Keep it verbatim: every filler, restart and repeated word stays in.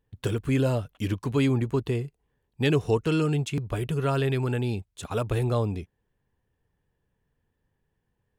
తలుపు ఇలా ఇరుక్కుపోయి ఉండిపోతే నేను హోటల్లో నుంచి బయటకు రాలేనేమోనని చాలా భయంగా ఉంది.